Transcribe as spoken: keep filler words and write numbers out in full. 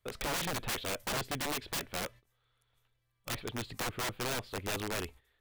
That's collision detection. I honestly didn't expect that. I expect us to go for everything else like he has already.